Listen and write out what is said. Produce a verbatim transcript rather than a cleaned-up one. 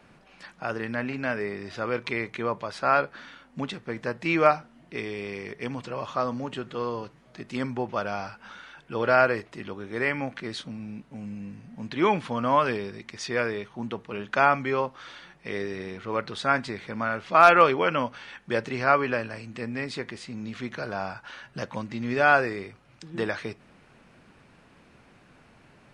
adrenalina de, de saber qué, qué va a pasar, mucha expectativa. Eh, hemos trabajado mucho todo este tiempo para lograr este, lo que queremos, que es un, un, un triunfo, ¿no? De, de que sea de Juntos por el Cambio, eh, de Roberto Sánchez, de Germán Alfaro, y bueno, Beatriz Ávila en la Intendencia, que significa la, la continuidad de, de la gestión.